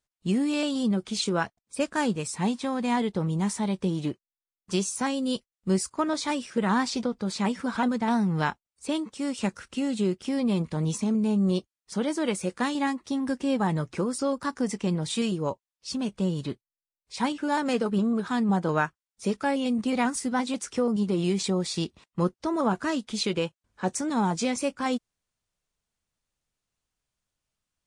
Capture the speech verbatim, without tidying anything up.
ユーエーイー の機種は世界で最上であるとみなされている。実際に息子のシャイフ・ラーシドとシャイフ・ハムダーンはせんきゅうひゃくきゅうじゅうきゅうねんとにせんねんにそれぞれ世界ランキング競馬の競争格付けの首位を占めている。シャイフ・アメド・ビン・ムハンマドは世界エンデュランス馬術競技で優勝し、最も若い騎手で初のアジア世界